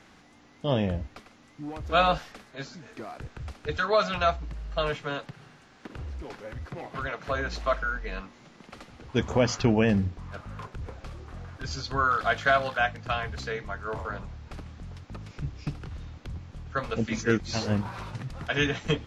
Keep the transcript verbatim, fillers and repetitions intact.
Oh yeah. You want well, if, got it. if there wasn't enough punishment, let's go, baby. Come on. We're gonna play this fucker again. The quest to win. Yep. This is where I traveled back in time to save my girlfriend from the fingers. I did.